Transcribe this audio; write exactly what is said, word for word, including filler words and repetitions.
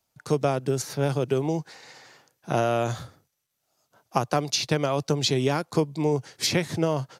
Jakoba do svého domu a, a tam čteme o tom, že Jakob mu všechno